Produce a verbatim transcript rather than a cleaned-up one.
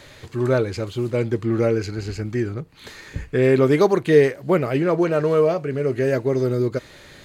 Plurales, absolutamente plurales en ese sentido, ¿no? Eh, lo digo porque, bueno, hay una buena nueva, primero que hay acuerdo en educación.